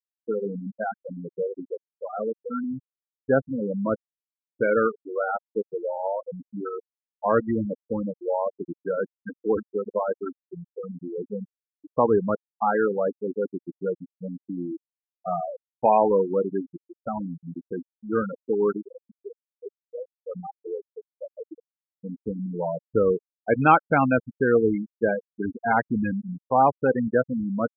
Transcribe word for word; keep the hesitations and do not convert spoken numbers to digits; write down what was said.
really an impact on the ability of a trial attorney. Definitely a much better grasp of the law, and if you're arguing a point of law to the judge and board supervisors in terms of religion, it's probably a much higher likelihood that the judge is going to uh, follow what it is that you're telling them, because you're an authority and not in criminal law. So I've not found necessarily that there's acumen in the trial setting, definitely much